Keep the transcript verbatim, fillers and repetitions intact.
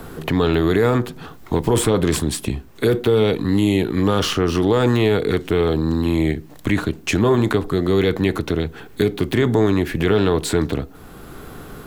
Оптимальный вариант. Вопрос адресности. Это не наше желание, это не прихоть чиновников, как говорят некоторые. Это требование федерального центра.